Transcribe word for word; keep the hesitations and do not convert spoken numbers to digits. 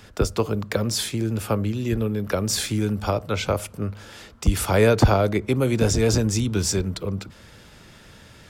dass doch in ganz vielen Familien und in ganz vielen Partnerschaften die Feiertage immer wieder sehr sensibel sind und